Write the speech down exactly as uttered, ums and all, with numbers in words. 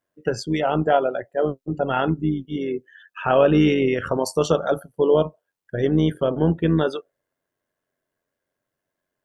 تسويق عندي على الاكونت. انا عندي حوالي خمستاشر ألف فولور، فاهمني؟ فممكن أزق.